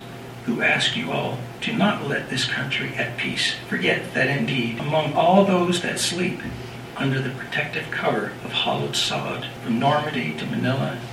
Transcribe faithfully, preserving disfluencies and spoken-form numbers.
who ask you all to not let this country at peace forget that indeed, among all those that sleep under the protective cover of hollowed sod, from Normandy to Manila